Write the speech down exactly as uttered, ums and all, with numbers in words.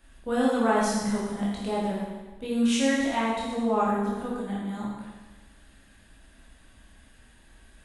Boil the rice and coconut together, being sure to add to the water the coconut milk.